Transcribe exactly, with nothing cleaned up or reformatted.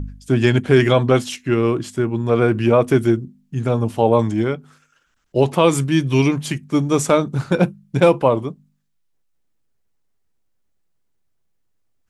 İşte yeni peygamber çıkıyor. İşte bunlara biat edin, inanın falan diye. O tarz bir durum çıktığında sen ne yapardın?